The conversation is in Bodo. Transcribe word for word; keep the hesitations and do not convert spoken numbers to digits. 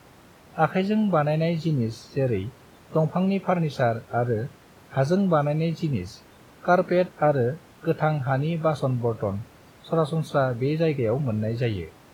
आखाइजों बानायनाय जिनिस जेरै दंफांनि फार्निचार आरो हाजों बानायनाय जिनिस, कारपेट आरो गोथां हानि बासन-बर्तन सरासनस्रा बे जायगायाव मोननाय जायो।